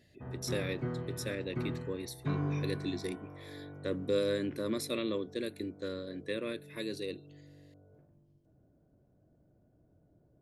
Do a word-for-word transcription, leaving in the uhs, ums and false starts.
بتساعد بتساعد اكيد كويس في الحاجات اللي زي دي. طب آه، انت مثلا لو قلت لك انت انت ايه رايك في حاجه زي